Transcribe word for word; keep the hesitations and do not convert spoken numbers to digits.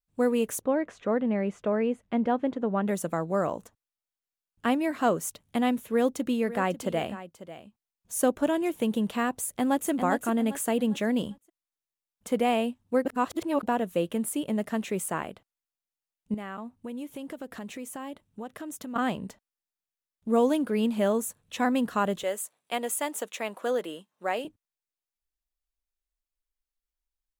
where we explore extraordinary stories and delve into the wonders of our world. I'm your host, and I'm thrilled to be your guide today. So put on your thinking caps and let's embark on an exciting journey. Today, we're talking about a vacancy in the countryside. Now, when you think of a countryside, what comes to mind? Rolling green hills, charming cottages, and a sense of tranquility, right?